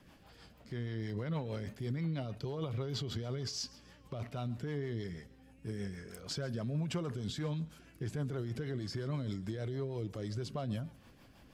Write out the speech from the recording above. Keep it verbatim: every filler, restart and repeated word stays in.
que bueno, eh, tienen a todas las redes sociales bastante, eh, o sea, llamó mucho la atención esta entrevista que le hicieron el diario El País de España,